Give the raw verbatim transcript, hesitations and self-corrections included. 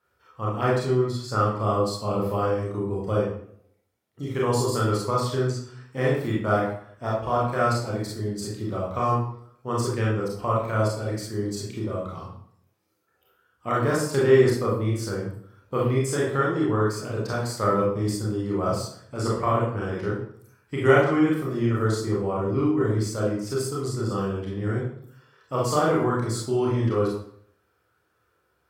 on iTunes, SoundCloud, Spotify, and Google Play. You can also send us questions and feedback at podcast at experiencing dot com. Once again, that's podcast at experiencing dot com. Our guest today is Pavneet Singh. Pavneet Singh currently works at a tech startup based in the U S as a product manager. He graduated from the University of Waterloo, where he studied systems design engineering. Outside of work and school, he enjoys